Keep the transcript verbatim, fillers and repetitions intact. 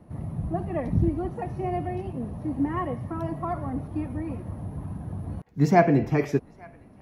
Look at her. She looks like she ain't ever eaten. She's mad. It's probably a heartworm. She can't breathe. This happened in Texas.